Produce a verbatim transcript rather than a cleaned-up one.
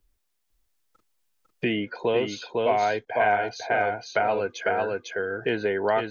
The close, the close by pass, pass of Ballater is a rock